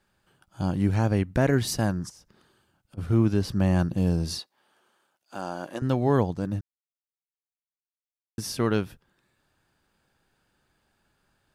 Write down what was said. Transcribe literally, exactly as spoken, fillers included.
uh, you have a better sense of who this man is uh, in the world, and his sort of